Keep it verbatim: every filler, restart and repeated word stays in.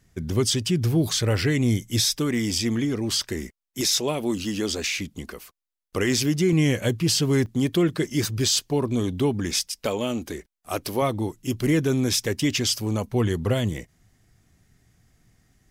двадцати двух сражений истории земли русской и славу ее защитников. Произведение описывает не только их бесспорную доблесть, таланты, отвагу и преданность Отечеству на поле брани,